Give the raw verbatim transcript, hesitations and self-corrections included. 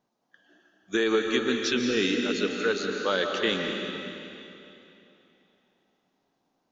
They were given to me as a present by a king.